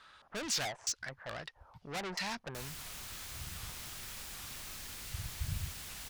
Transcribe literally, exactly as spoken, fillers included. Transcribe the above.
"Princess," I cried, "what is happening?"